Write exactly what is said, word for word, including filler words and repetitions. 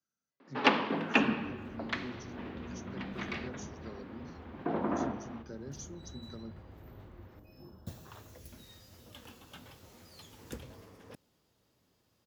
Incorporació d'individus d'aspectes diversos de la vida, els seus interessos intel·lectuals.